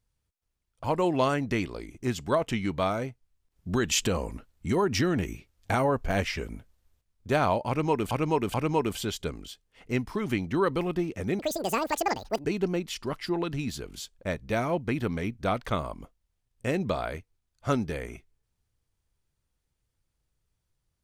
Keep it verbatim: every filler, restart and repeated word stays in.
AutoLine Daily is brought to you by Bridgestone, your journey, our passion. Dow Automotive Automotive Automotive Systems, improving durability and increasing design flexibility with Betamate structural adhesives at dow betamate dot com. And by Hyundai.